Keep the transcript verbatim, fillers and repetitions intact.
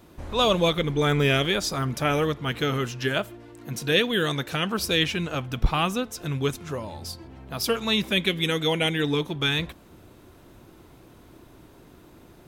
Hello and welcome to Blindly Obvious. I'm Tyler with my co-host Jeff, and today we are on the conversation of deposits and withdrawals. Now certainly you think of, you know, going down to your local bank,